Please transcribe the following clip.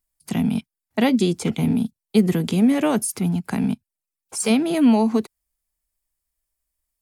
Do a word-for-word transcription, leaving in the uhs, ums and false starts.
сестрами, родителями и другими родственниками. Семьи могут